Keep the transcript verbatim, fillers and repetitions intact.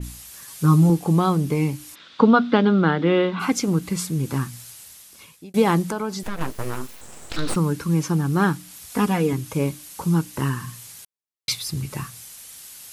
너무 고마운데 고맙다는 말을 하지 못했습니다. 입이 안 떨어지더라고요. 방송을 통해서나마 딸아이한테 고맙다 싶습니다.